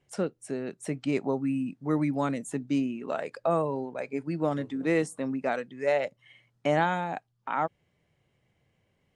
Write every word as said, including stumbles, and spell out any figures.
took to to get what we where we wanted to be. Like, oh, like if we want to do this, then we got to do that. And I I